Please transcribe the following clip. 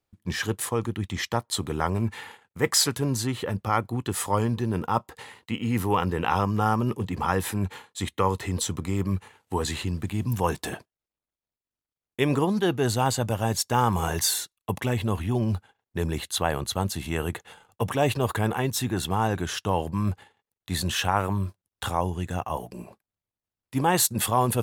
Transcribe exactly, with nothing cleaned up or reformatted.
in Schrittfolge durch die Stadt zu gelangen, wechselten sich ein paar gute Freundinnen ab, die Ivo an den Arm nahmen und ihm halfen, sich dorthin zu begeben, wo er sich hinbegeben wollte. Im Grunde besaß er bereits damals, obgleich noch jung, nämlich zweiundzwanzigjährig, obgleich noch kein einziges Mal gestorben, diesen Charme trauriger Augen. Die meisten Frauen